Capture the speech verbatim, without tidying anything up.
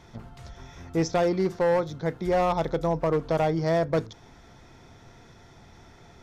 Israeli फौज घटिया हरकतों पर उतर आई है।